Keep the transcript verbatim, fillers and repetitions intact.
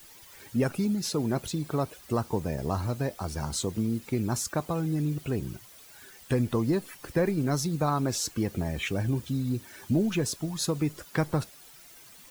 Jakými jsou například tlakové lahve a zásobníky na skapalněný plyn. Tento jev, který nazýváme zpětné šlehnutí, může způsobit katastrofu.